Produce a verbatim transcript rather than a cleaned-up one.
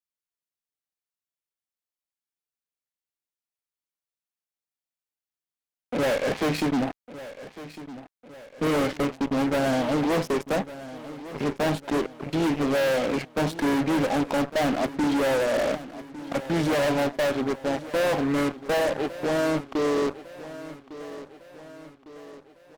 Ouais, effectivement. Ouais, effectivement. Oui, effectivement. Ben, en gros, c'est ça. Je pense que vivre, euh, je pense que vivre en campagne a plusieurs, euh, a plusieurs avantages et des points forts, mais pas au point que